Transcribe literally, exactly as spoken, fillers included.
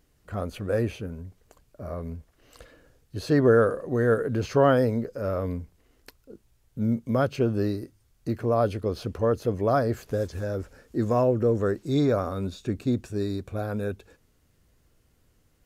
conservation. Um, you see, we're, we're destroying um, m much of the ecological supports of life that have evolved over eons to keep the planet